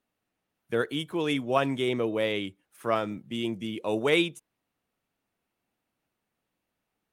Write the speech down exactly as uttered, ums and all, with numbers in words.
They're equally one game away from being the away